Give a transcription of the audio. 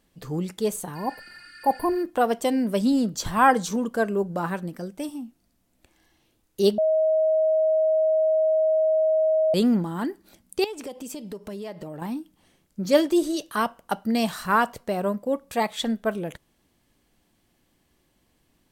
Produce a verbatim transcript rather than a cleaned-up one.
धूल के साथ कथन प्रवचन वहीं झाड़ झूड़ कर लोग बाहर निकलते हैं। एक रिंगमान तेज गति से दोपहिया दौड़ाएं। जल्दी ही आप अपने हाथ पैरों को ट्रैक्शन पर लटकाएं।